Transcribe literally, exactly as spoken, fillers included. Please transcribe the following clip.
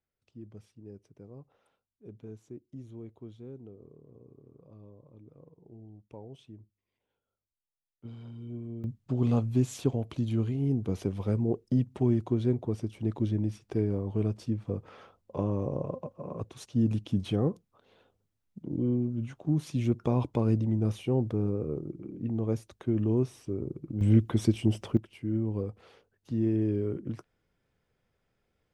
qui est bassiné, et cetera, eh ben, c'est isoécogène euh, à- à la- au parenchyme. Euh, pour la vessie remplie d'urine, bah, c'est vraiment hypoécogène, quoi. C'est une écogénécité euh, relative à, à- à tout ce qui est liquidien. Euh, du coup, si je pars par élimination, bah, il me reste que l'os, euh, vu que c'est une structure euh, qui est euh,